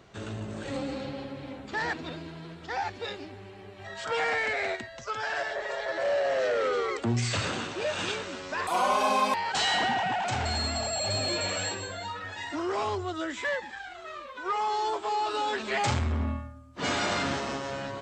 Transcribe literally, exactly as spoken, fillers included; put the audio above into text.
Captain! Captain! Smith! Smith! Get him back! Oh. Roll for the ship! Roll for the ship!